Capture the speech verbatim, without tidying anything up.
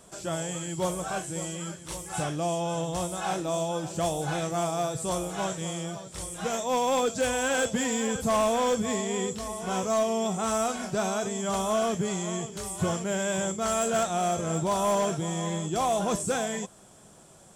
شیب الخزین سلام علی شاه رسول منیر به اوج بیتابی مرا هم دریابی تو نعم الاربابی یا حسین.